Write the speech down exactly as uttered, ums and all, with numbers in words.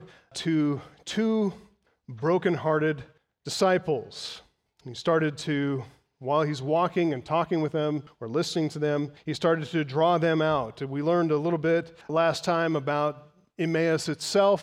to two brokenhearted disciples. He started to, while he's walking and talking with them or listening to them, he started to draw them out. We learned a little bit last time about Emmaus itself.